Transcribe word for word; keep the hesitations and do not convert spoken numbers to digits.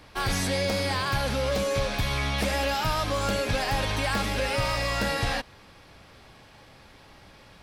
Hace algo, quiero volverte a ver.